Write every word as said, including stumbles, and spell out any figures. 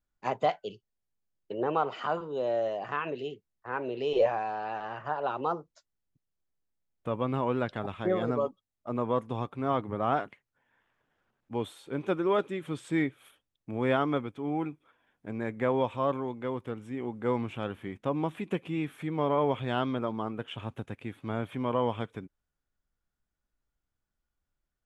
هتقل. انما الحر آه، هعمل ايه هعمل ايه ه- هقلع ملط. طب انا هقول لك على حاجة. هتولي انا ب... برضه. انا برضه هقنعك بالعقل. بص، انت دلوقتي في الصيف، ويا عم بتقول ان الجو حر والجو تلزيق والجو مش عارف ايه. طب ما في تكييف، في مراوح يا عم. لو ما عندكش حتى تكييف، ما في مراوح بتد...